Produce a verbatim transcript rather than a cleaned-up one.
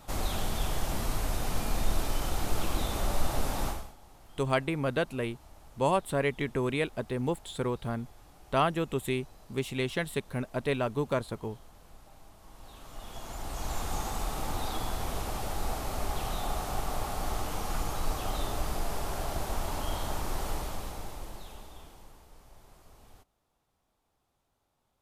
ਤੁਹਾਡੀ ਮਦਦ ਲਈ ਬਹੁਤ ਸਾਰੇ ਟਿਊਟੋਰੀਅਲ ਅਤੇ ਮੁਫ਼ਤ ਸਰੋਤ ਹਨ ਤਾਂ ਜੋ ਤੁਸੀਂ ਵਿਸ਼ਲੇਸ਼ਣ ਸਿੱਖਣ ਅਤੇ ਲਾਗੂ ਕਰ ਸਕੋ।